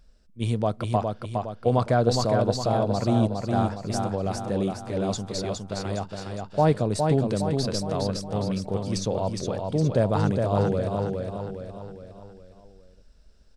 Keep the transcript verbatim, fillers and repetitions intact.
mihin vaikkapa, vaikkapa, vaikkapa oma käytössä oleva pääoma riittää, mistä voi lähteä liikkeelle asuntosijoittajana. Ja paikallistuntemuksesta on, on niin kuin iso apu, että tuntee vähän niitä alueita.